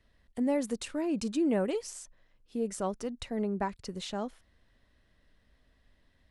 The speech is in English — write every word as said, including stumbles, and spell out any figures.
And there's the tray, did you notice? He exulted, turning back to the shelf.